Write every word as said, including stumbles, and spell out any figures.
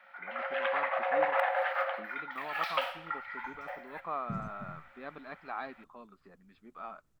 لان في مطاعم كتير بيقول ان هو مطعم صيني بس بيبقى في الواقع بيعمل اكل عادي خالص، يعني مش بيبقى